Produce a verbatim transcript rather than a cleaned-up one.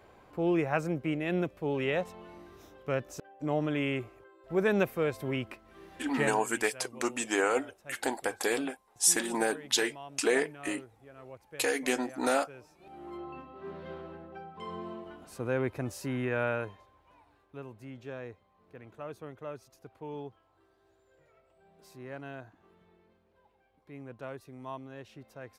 pool. He hasn't been in the pool yet, but normally within the first week. Il met en vedette Bobby Deol, Upen Patel, Selina Jaitley et Kaganna. So there we can see uh, little D J getting closer and closer to the pool. Sienna, being the doting mom there, she takes